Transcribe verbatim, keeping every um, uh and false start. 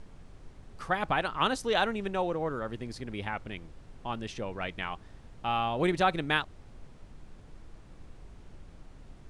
Crap, I don't, honestly, I don't even know what order everything's going to be happening on this show right now. Uh, we're going to be talking to Matt